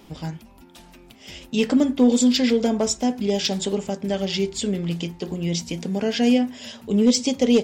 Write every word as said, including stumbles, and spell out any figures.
алган. эки миң тогузунчу жылдан бастап Ильяс Жансүгүров атындагы Жетису мемлекеттик университети муражайы университет